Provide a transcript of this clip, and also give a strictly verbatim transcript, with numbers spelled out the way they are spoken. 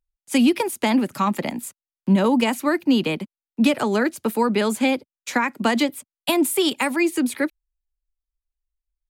so you can spend with confidence. No guesswork needed. Get alerts before bills hit, track budgets, and see every subscription